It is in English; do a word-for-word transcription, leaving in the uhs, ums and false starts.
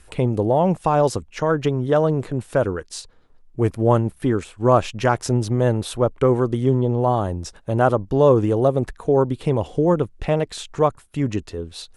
came the long files of charging, yelling Confederates. With one fierce rush, Jackson's men swept over the Union lines, and at a blow the eleventh Corps became a horde of panic-struck fugitives.